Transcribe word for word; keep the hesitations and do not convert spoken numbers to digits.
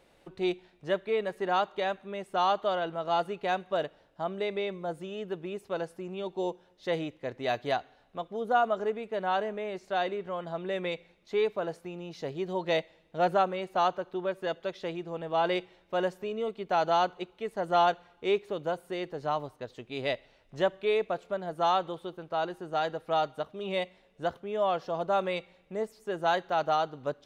उठी, जबकि नसीरात कैंप में सात और अलमगाजी कैंप पर हमले में मजीद बीस फ़लस्तीनियों को शहीद कर दिया गया। मकबूजा मगरबी किनारे में इसराइली ड्रोन हमले में छः फ़लस्तीनी शहीद हो गए। गजा में सात अक्टूबर से अब तक शहीद होने वाले फ़लस्तीनियों की तादाद इक्कीस हज़ार एक सौ दस से तजावज़ कर चुकी है, जबकि पचपन हज़ार दो सौ तैंतालीस से ज़ायद अफराद ज़ख्मी हैं। ज़ख्मियों और शहदा में निस्फ से ज़ायद तादाद बच्चों